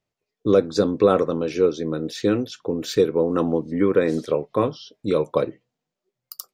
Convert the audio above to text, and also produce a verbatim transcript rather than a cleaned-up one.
L'exemplar de majors dimensions conserva una motllura entre el cos i el coll.